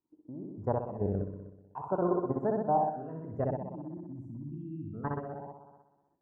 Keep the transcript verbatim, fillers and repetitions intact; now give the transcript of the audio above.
ఈ జలకళలు. అసలు నిజంగా ఇలాంటి జలకళలు ఉన్నాయా?